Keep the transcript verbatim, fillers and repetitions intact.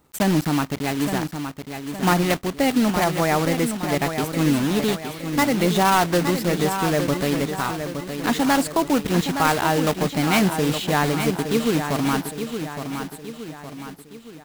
să nu s-a materializat. Marile puteri nu prea voiau redeschiderea chestiunii unirii, care deja dăduse destule bătăi de cap. Așadar, scopul principal al locotenenței și al executivului format